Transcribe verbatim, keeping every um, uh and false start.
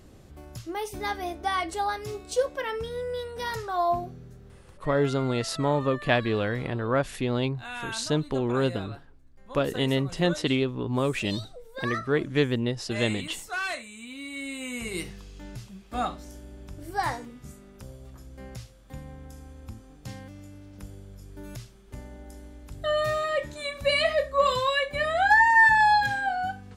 Mas na verdade ela mentiu pra mim e me enganou. Requires only a small vocabulary and a rough feeling for simple rhythm, but an intensity of emotion and a great vividness of image. É isso aí! Vamos! Vamos!